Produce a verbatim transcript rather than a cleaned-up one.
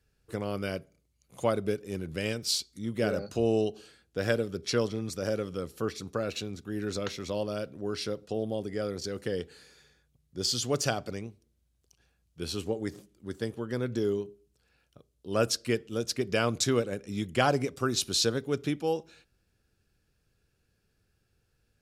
working on that quite a bit in advance. You got to yeah. pull the head of the children's, the head of the first impressions, greeters, ushers, all that, worship, pull them all together and say, okay, this is what's happening. This is what we th- we think we're going to do. Let's get let's get down to it. You got to get pretty specific with people.